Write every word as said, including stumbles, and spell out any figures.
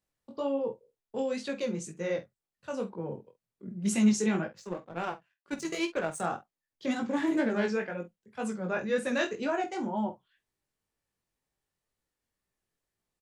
事を一生懸命してて、家族を犠牲にしてるような人だったら、口でいくらさ、君のプライドが大事だから、家族が大優先だよって言われても